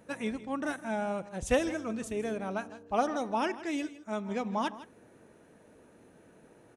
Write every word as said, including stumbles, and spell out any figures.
இது போன்ற செயல்கள் வந்து செய்கிறதுனால பலரோட வாழ்க்கையில் மிக மாற்ற